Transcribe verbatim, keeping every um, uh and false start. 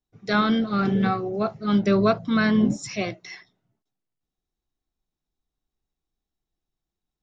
down on uh, on the workman's head.